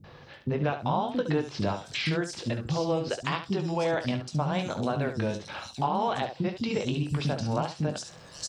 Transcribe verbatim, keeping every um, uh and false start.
They've got all the good stuff, shirts and polos, activewear, and fine leather goods, all at fifty to eighty percent less than